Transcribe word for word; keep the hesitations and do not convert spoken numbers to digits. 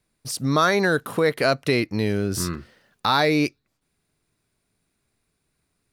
minor quick update news. Mm. I